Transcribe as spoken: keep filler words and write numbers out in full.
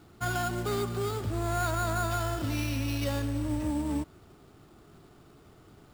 Dalam buku harianmu